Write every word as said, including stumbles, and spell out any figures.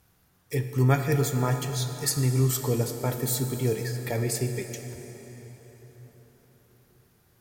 El plumaje de los machos es negruzco en las partes superiores, cabeza y pecho.